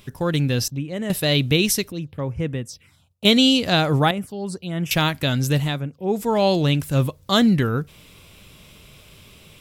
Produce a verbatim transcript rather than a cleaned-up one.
recording this, the N F A basically prohibits any uh, rifles and shotguns that have an overall length of under